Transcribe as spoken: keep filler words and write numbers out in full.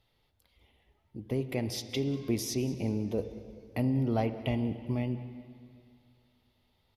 They can still be seen in the Enlightenment